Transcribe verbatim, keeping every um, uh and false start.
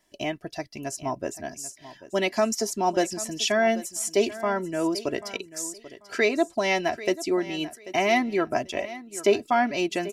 and protecting a small business. When it comes to small business insurance, State Farm knows what it takes. Create a plan that fits your needs and your budget. State Farm agents